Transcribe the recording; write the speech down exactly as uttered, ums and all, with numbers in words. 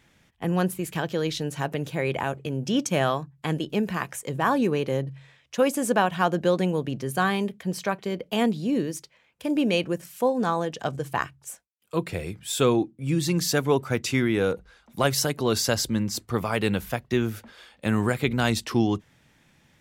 And once these calculations have been carried out in detail and the impacts evaluated, choices about how the building will be designed, constructed, and used can be made with full knowledge of the facts. Okay, so using several criteria, life cycle assessments provide an effective and recognized tool.